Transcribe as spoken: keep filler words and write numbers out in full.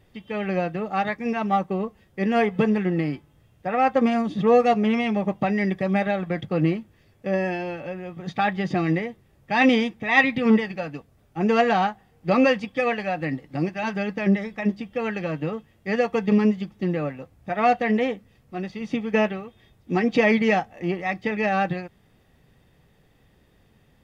చిక్కేవాళ్ళు కాదు. ఆ రకంగా మాకు ఎన్నో ఇబ్బందులు ఉన్నాయి. తర్వాత మేము స్లోగా మేమే ఒక పన్నెండు కెమెరాలు పెట్టుకొని స్టార్ట్ చేసామండి. కానీ క్లారిటీ ఉండేది కాదు. అందువల్ల దొంగలు చిక్కేవాళ్ళు కాదండి. దొంగతనాలు జరుగుతాయండి కానీ చిక్కేవాళ్ళు కాదు, ఏదో కొద్ది మంది చిక్కుతుండేవాళ్ళు. తర్వాత అండి మన సీసీపీ గారు మంచి ఐడియా, యాక్చువల్గా